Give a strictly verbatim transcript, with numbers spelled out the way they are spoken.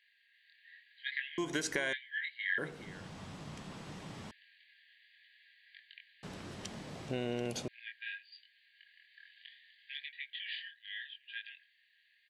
Move this guy over here. Hmm, something like this. Then we can take two short wires, which I don't